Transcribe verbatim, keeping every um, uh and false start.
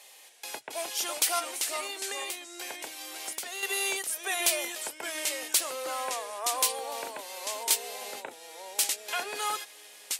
Won't you come and see me? Baby, it's been too long. I know